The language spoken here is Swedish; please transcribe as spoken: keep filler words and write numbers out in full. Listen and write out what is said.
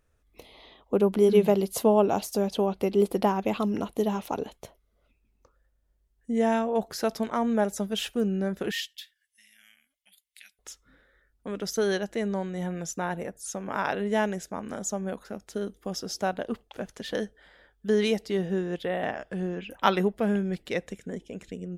Och då blir det ju väldigt svårlöst, och jag tror att det är lite där vi har hamnat i det här fallet. Ja, och också att hon anmäls som försvunnen först. Och att, om vi då säger att det är någon i hennes närhet som är gärningsmannen, som vi också har tid på oss att städa upp efter sig. Vi vet ju hur, hur allihopa hur mycket tekniken kring